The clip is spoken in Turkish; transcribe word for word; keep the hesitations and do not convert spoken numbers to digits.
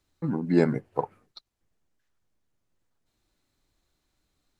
Bien, me toca.